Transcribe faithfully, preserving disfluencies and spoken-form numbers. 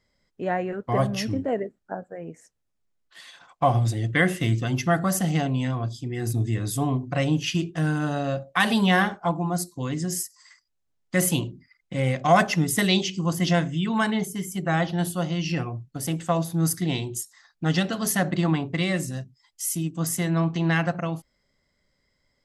E aí eu tenho muito Ótimo. interesse em fazer isso. Ó, Rosângela, perfeito. A gente marcou essa reunião aqui mesmo via Zoom para a gente ah, alinhar algumas coisas. Que assim, é ótimo, excelente que você já viu uma necessidade na sua região. Eu sempre falo para os meus clientes, não adianta você abrir uma empresa se você não tem nada para